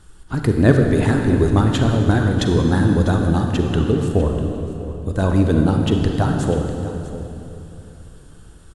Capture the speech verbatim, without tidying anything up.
I could never be happy with my child married to a man without an object to live for, without even an object to die for.